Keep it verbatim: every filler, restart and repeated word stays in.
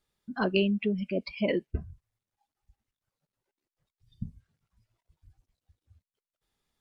again to get help.